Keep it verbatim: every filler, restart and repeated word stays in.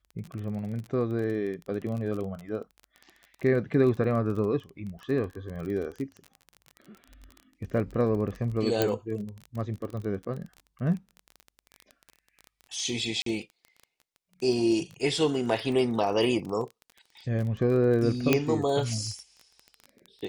incluso monumentos de patrimonio de la humanidad. ¿Qué, qué te gustaría más de todo eso? Y museos, que se me olvida decirte. Está el Prado, por ejemplo, claro, que es el museo más importante de España. ¿Eh? Sí, sí, sí. Y eso me imagino en Madrid, ¿no? El Museo de, del Prado. Yendo sí, más... Sí.